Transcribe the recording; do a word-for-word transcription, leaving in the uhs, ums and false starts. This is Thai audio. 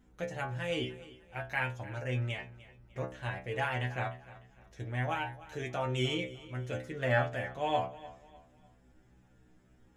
ก็จะทำให้อาการของมะเร็งเนี่ยลดหายไปได้นะครับถึงแม้ว่าคือตอนนี้มันเกิดขึ้นแล้วแต่ก็